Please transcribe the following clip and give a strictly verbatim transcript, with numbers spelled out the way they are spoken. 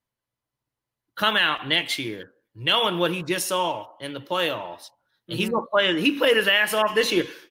come out next year knowing what he just saw in the playoffs. And he's gonna play. He played his ass off this year.